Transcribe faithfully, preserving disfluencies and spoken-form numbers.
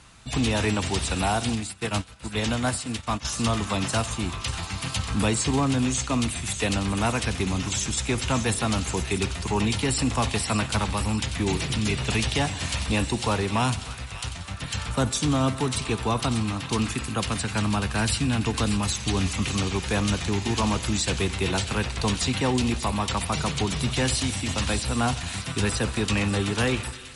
Ny arena voajanahary ny misy toeram-pitolenana sy ny fantosona lovanjafy. Mba hisoroana ny osoka amin'ny fifidianana manaraka dia mandroso osikevitra ampiasana ny voto elektronika sy ny fampiasana karabaron'ny biometrika ny antoko arema. Fahadisoana politika goavana nataon'ny fitondram-panjakana malagasy nandroaka ny masovoan'ny vondrona Europeanina teo aloha Ramatoa Isabelle Delattre teto amintsika hoy ny mpamakafaka politika sy fifandraisana iraisam-pirenena iray.